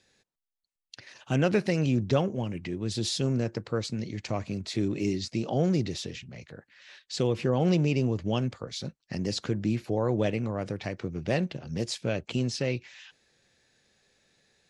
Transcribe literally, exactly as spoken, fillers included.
Another thing you don't want to do is assume that the person that you're talking to is the only decision maker. So if you're only meeting with one person, and this could be for a wedding or other type of event, a mitzvah, a kinseh,